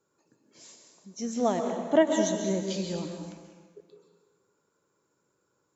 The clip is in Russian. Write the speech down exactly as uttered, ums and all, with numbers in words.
Дизлайк, отправь уже, блядь, ее.